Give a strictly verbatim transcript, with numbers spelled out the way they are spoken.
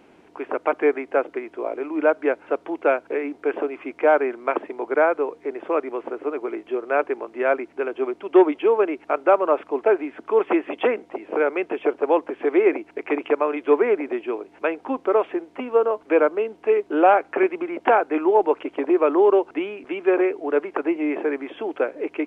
questa paternità spirituale, lui l'abbia saputa eh, impersonificare il massimo grado, e ne sono la dimostrazione quelle giornate mondiali della gioventù, dove i giovani andavano ad ascoltare discorsi esigenti, estremamente certe volte severi, e che richiamavano i doveri dei giovani, ma in cui però sentivano veramente la credibilità dell'uomo che chiedeva loro di vivere una vita degna di essere vissuta, e che